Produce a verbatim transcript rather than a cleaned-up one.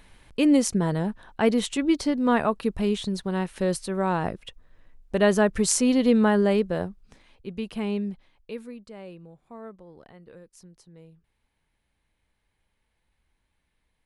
In this manner, I distributed my occupations when I first arrived, but as I proceeded in my labour, it became every day more horrible and irksome to me.